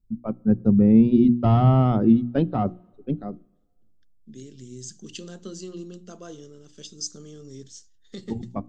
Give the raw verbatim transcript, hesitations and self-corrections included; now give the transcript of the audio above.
patinete também e tá, e tá em casa. Tá em casa. Beleza. Curtiu o Natanzinho Lima em Itabaiana, na festa dos caminhoneiros. Opa,